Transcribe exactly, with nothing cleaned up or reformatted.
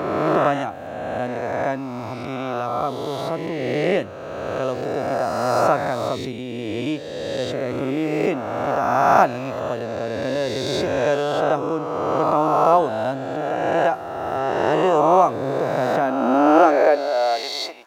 banyak dan akan hilang satu yen kalau kita tidak besarkan sapi ini. Jadi kita akan kepada negara setahun bertahun-tahun dan tidak ada ruang dan